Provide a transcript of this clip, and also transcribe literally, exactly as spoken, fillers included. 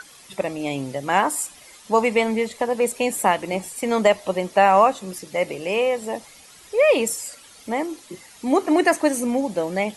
para mim ainda, mas vou vivendo um dia de cada vez, quem sabe, né? Se não der para aposentar, ótimo, se der, beleza. E é isso, né? Muitas coisas mudam, né?